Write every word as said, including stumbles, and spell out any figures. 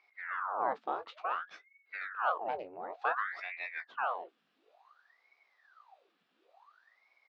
More foxtrots. How many more feathers under the throne?